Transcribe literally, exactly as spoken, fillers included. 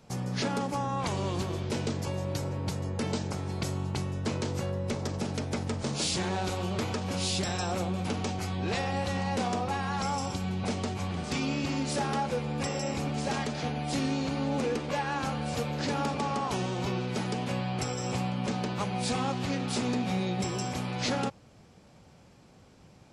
Come on, shout, shout, let it all out. These are the things I could do without. So come on, I'm talking to you. Come